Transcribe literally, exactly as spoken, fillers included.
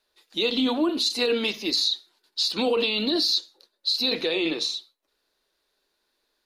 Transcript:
Yal yiwen s tirmit-is, s tmuɣli-ines, s tirga-ines.